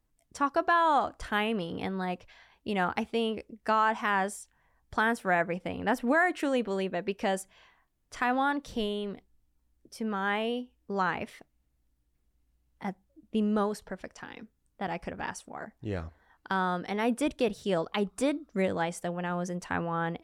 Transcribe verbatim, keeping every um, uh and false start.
talk about timing and like, you know, I think God has plans for everything. That's where I truly believe it, because Taiwan came to my life at the most perfect time that I could have asked for. Yeah. Um, and I did get healed. I did realize that when I was in Taiwan,